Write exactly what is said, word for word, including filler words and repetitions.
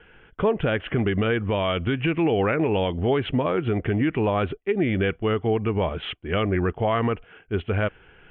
Contacts can be made via digital or analog voice modes and can utilize any network or device. The only requirement is to have